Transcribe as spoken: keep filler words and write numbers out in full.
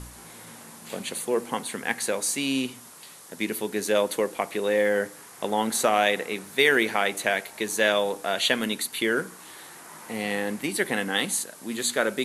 A bunch of floor pumps from X L C, a beautiful Gazelle Tour Populaire, alongside a very high-tech Gazelle uh, Chamonix Pure. And these are kind of nice. We just got a big